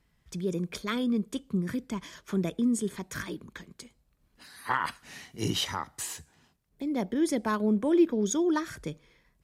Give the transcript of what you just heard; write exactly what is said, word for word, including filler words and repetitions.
wie er den kleinen, dicken Ritter von der Insel vertreiben könnte. Ha, ich hab's. Wenn der böse Baron Bolliger so lachte,